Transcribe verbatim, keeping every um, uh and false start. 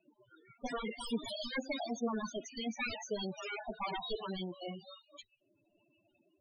Pero la intolerancia es la más extensa y accidentada topográficamente.